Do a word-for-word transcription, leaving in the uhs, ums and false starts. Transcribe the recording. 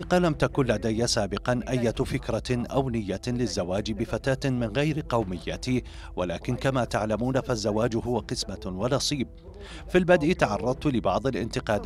لم تكن لدي سابقا أي فكرة أو نية للزواج بفتاة من غير قوميتي، ولكن كما تعلمون فالزواج هو قسمة ونصيب. في البدء تعرضت لبعض الانتقادات